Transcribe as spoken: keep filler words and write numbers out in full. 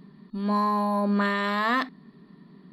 มอม้า